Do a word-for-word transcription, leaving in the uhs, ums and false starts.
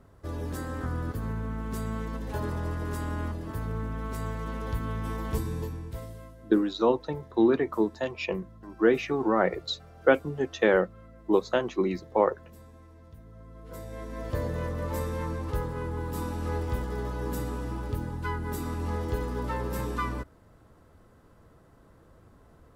The resulting political tension and racial riots threatened to tear Los Angeles apart.